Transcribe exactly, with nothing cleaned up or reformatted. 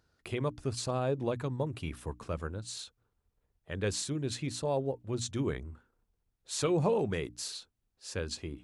came up the side like a monkey for cleverness, and as soon as he saw what was doing, "So ho, mates," says he.